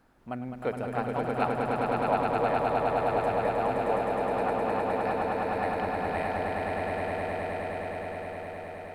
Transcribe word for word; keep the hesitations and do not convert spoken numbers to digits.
มันเกิดจากการกดกลับก่อนด้วย